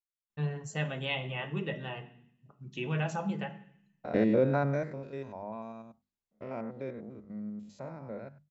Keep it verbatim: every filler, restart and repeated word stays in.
À, sao mà nhà nhà anh quyết định là chuyển qua đó sống vậy ta? Tại bên anh á, công ty họ là công ty cũng khá rồi đó.